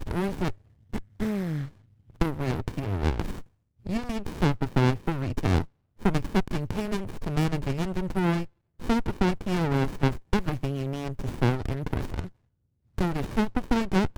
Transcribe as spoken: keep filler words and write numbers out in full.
Shopify P O S has everything you need to sell in person. Go to shopify dot